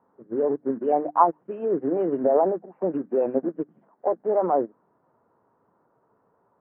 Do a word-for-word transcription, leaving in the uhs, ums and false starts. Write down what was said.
kuti yani asi zvinezvi ndava nekufungidzira nekuti opera mazvi